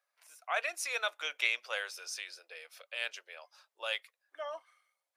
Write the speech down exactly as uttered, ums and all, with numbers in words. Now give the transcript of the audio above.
I didn't see enough good game players this season, Dave and Jamil. Like, no.